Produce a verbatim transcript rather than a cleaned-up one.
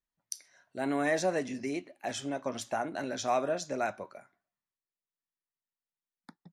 La nuesa de Judit és una constant en les obres de l'època.